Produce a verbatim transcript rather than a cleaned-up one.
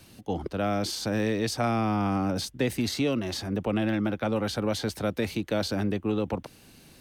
Tras eh, esas decisiones de poner en el mercado reservas estratégicas de crudo por